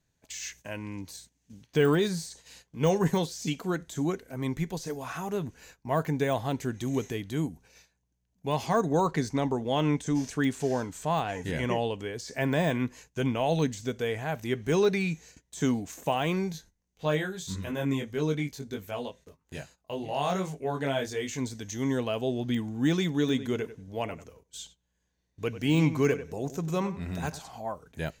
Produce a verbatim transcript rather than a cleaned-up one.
And there is no real secret to it. I mean, people say, well, how do Mark and Dale Hunter do what they do? Well, hard work is number one, two, three, four, and five yeah. in all of this. And then the knowledge that they have, the ability to find players mm-hmm. and then the ability to develop them. Yeah. A lot of organizations at the junior level will be really, really good at one of those. But being good at both of them, mm-hmm. that's hard. Yeah.